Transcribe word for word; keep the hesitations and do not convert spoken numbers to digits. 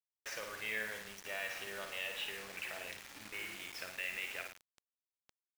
over here and these guys here on the edge here. We're going to try and maybe someday make up